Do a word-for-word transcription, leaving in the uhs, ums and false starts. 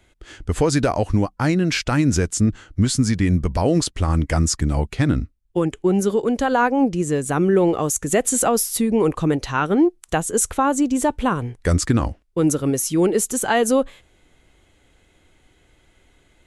Bevor Sie da auch nur einen Stein setzen, müssen Sie den Bebauungsplan ganz genau kennen. Und unsere Unterlagen, diese Sammlung aus Gesetzesauszügen und Kommentaren, das ist quasi dieser Plan. Ganz genau. Unsere Mission ist es also,